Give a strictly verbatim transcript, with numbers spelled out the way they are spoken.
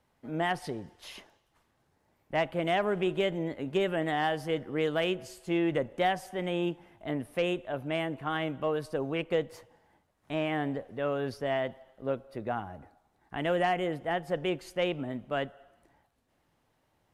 message that can ever be given, given as it relates to the destiny and fate of mankind, both the wicked and those that look to God. I know that is that's a big statement, but